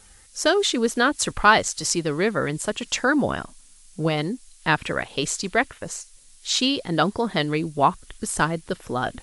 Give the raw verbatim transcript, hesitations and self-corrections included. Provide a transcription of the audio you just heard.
So she was not surprised to see the river in such a turmoil when, after a hasty breakfast, she and Uncle Henry walked beside the flood.